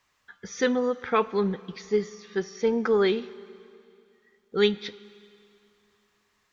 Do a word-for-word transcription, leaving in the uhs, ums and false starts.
A similar problem exists for singly linked